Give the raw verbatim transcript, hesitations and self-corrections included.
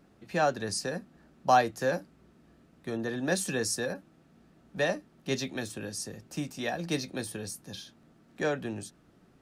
I P adresi, byte'ı, gönderilme süresi ve gecikme süresi. T T L gecikme süresidir. Gördüğünüz